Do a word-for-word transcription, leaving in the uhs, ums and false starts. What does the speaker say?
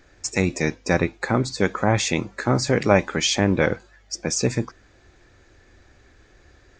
stated that it comes to a crashing, concert-like crescendo, specifically